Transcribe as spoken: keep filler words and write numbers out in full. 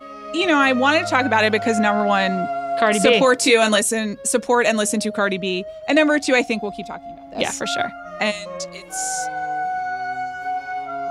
You know, I wanted to talk about it because number one, Cardi B. Support to and listen, support and listen to Cardi B. And number two, I think we'll keep talking about this. Yeah, for sure. And it's